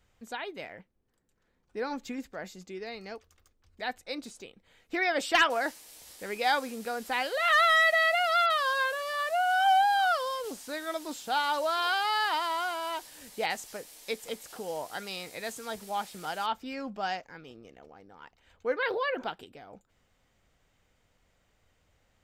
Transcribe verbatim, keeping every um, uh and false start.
inside there? They don't have toothbrushes, do they? Nope. That's interesting. Here we have a shower. There we go. We can go inside. The secret of the shower. Yes, but it's it's cool. I mean, it doesn't like wash mud off you, but I mean, you know, why not? Where'd my water bucket go?